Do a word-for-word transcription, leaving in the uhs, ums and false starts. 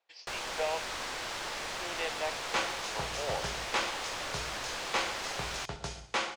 Seatbelt. Tune in next week for more.